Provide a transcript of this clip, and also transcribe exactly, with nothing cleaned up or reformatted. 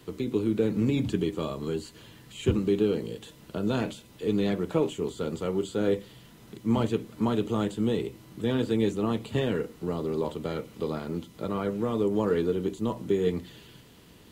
The people who don't need to be farmers shouldn't be doing it. And that, in the agricultural sense, I would say, might, might apply to me. The only thing is that I care rather a lot about the land, and I rather worry that if it's not being